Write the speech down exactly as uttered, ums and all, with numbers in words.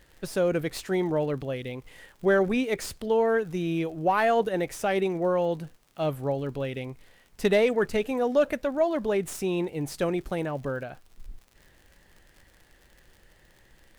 episode of Extreme Rollerblading, where we explore the wild and exciting world of rollerblading. Today, we're taking a look at the rollerblade scene in Stony Plain, Alberta.